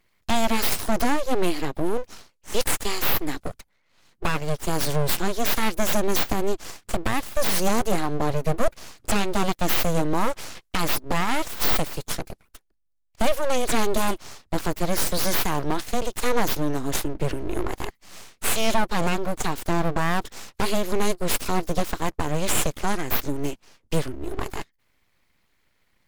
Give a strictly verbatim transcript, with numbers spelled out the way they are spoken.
غیر از خدای مهربون هیچ کس نبود. در یکی از روزهای سرد زمستانی که برف زیادی هم باریده بود، جنگل قصه ما از برف سفید شده بود. حیوانای جنگل به خاطر سوز سرما خیلی کم از لونه هاشون بیرون می اومدن. شیر و پلنگ و کفتار و ببر و حیوانای گوشتخوار دیگه فقط برای شکار از لونه بیرون می اومدن.